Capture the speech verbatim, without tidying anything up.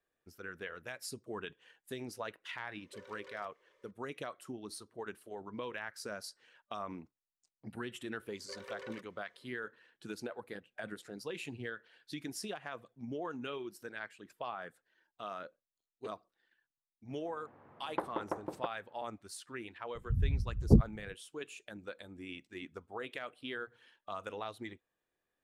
that are there. That's supported. Things like Patty to break out. The breakout tool is supported for remote access, um, bridged interfaces. In fact, let me go back here to this network ad address translation here. So you can see I have more nodes than actually five. Uh, well, more icons than five on the screen. However, things like this unmanaged switch and the and the the, the breakout here uh, that allows me to